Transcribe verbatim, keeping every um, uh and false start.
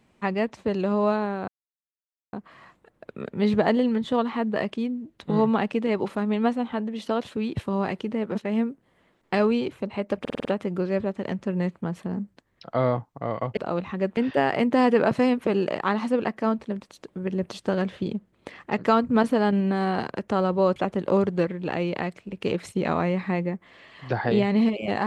حاجات في اللي هو مش بقلل من شغل حد اكيد، امم. وهم اكيد هيبقوا فاهمين. مثلا حد بيشتغل في ويك فهو اكيد هيبقى فاهم قوي في الحته بتاعه الجزئيه بتاعه الانترنت مثلا، اه اه اه. او الحاجات انت انت هتبقى فاهم في ال... على حسب الاكونت اللي بتشت... اللي بتشتغل فيه. اكونت مثلا آه، الطلبات بتاعه الاوردر لاي اكل كي اف سي او اي حاجه. ده حقيقي. يعني هي